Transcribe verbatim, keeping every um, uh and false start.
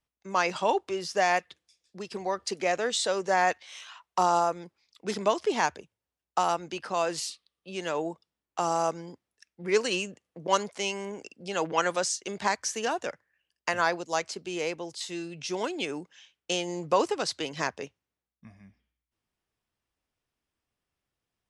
my hope is that we can work together so that um, we can both be happy. Um, because, you know, um, really one thing, you know, one of us impacts the other. And I would like to be able to join you in both of us being happy. Mhm.